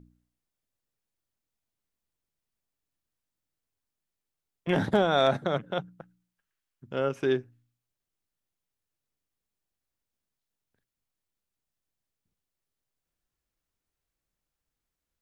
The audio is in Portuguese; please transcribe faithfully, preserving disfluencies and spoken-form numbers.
Ah, sei.